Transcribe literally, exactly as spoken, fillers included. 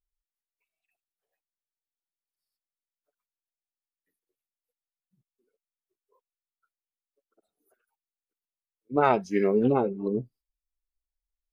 Immagino, immagino.